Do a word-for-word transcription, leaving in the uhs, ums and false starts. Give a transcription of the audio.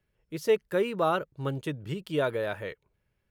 इसे कई बार मंचित भी किया गया है।